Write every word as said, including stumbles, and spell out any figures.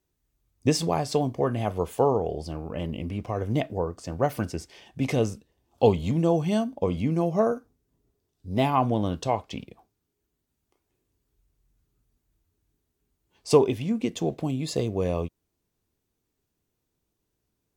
This is why it's so important to have referrals and, and, and be part of networks and references, because, oh, you know him or you know her. Now I'm willing to talk to you. So if you get to a point you say, well,